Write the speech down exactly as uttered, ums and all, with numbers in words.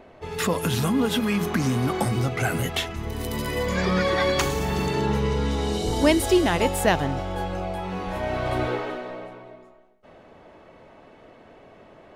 For as long as we've been on the planet. Wednesday night at seven.